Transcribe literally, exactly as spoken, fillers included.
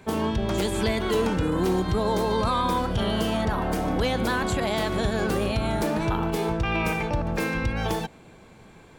Just let the road roll on in, on with my traveling heart.